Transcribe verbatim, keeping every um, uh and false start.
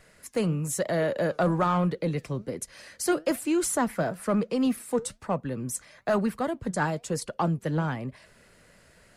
things uh, uh, around a little bit. So if you suffer from any foot problems, uh, we've got a podiatrist on the line.